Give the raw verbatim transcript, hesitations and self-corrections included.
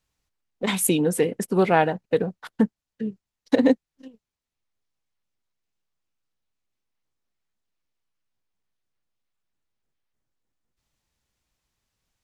Ay, sí, no sé, estuvo rara, pero